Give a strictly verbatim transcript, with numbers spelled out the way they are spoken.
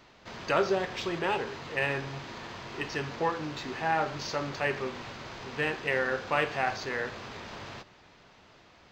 does actually matter, and it's important to have some type of vent air, bypass air,